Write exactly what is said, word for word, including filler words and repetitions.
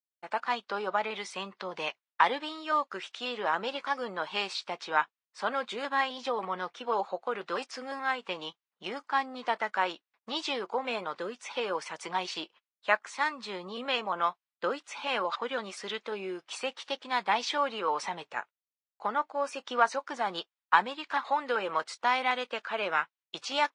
戦いと呼ばれる戦闘で、アルビン・ヨーク率いるアメリカ軍の兵士たちは、そのじゅうばい以上もの規模を誇るドイツ軍相手に、勇敢に戦い、にじゅうごめいのドイツ兵を殺害し、ひゃくさんじゅうにめいものドイツ兵を捕虜にするという奇跡的な大勝利を収めた。この功績は即座にアメリカ本土へも伝えられて彼は、一躍